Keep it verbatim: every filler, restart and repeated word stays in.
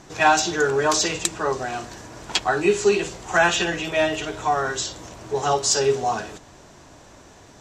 passenger and rail safety program, our new fleet of crash energy management cars will help save lives.